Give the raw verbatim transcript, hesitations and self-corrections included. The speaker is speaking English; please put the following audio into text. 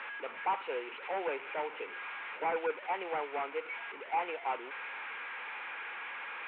The butter is always salted. Why would anyone want it in any oil?